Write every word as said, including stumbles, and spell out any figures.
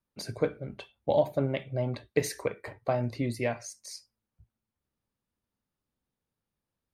equipment were often nicknamed "Bisquick" by enthusiasts.